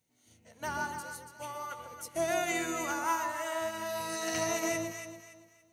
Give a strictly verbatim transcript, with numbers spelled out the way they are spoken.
And I just wanna tell you I